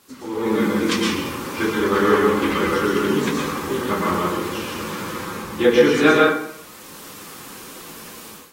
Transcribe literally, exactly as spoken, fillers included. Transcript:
Якщо взяти